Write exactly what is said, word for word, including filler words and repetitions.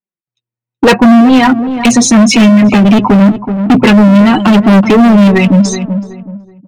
L'economia és essencialment agrícola i predomina el cultiu d'oliveres.